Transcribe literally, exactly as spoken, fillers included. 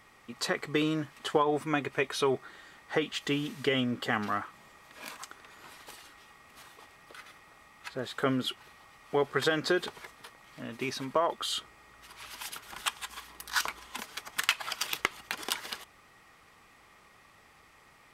Techbeam twelve megapixel H D game camera. So this comes well presented in a decent box.